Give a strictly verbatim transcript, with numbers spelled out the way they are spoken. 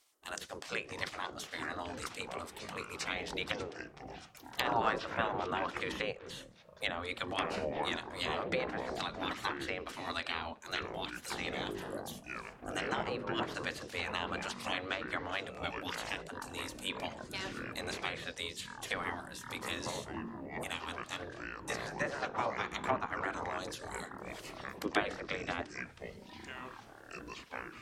and it's a completely different atmosphere, and all these people have completely changed, and you can analyse the film on those two scenes. You know, you can watch, you know, you know, it'd be interesting to like watch that scene before they go, and then watch the scene afterwards. And then not even watch the bits of Vietnam, and just try and make your mind up about what's happened to these people yeah. in the space of these two hours, because, you know, and, and this, this is a quote, a quote that I read online somewhere, but basically that